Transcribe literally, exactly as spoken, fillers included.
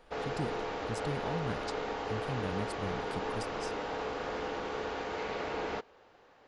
She did, and stayed all night, and came down next morning to keep Christmas.